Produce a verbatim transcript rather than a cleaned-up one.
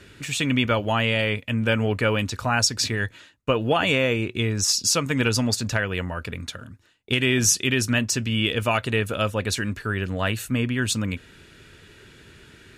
interesting to me about Y A, and then we'll go into classics here. But Y A is something that is almost entirely a marketing term. It is it is meant to be evocative of like a certain period in life, maybe, or something.